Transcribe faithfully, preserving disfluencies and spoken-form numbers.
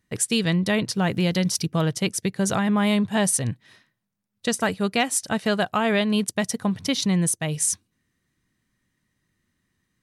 like Stephen, don't like the identity politics because I am my own person. Just like your guest, I feel that Aira needs better competition in the space.